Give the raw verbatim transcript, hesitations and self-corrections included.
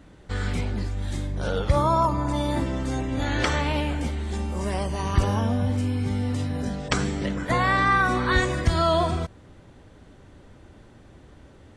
Alone in the night without you, but now I know.